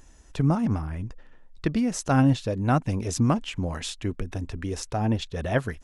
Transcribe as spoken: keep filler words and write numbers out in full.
To my mind, to be astonished at nothing is much more stupid than to be astonished at everything.